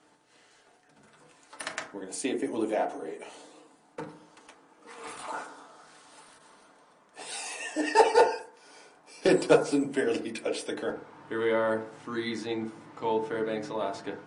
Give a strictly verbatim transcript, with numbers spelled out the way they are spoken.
We're going to see if it will evaporate. It doesn't barely touch the ground. Here we are, freezing cold Fairbanks, Alaska.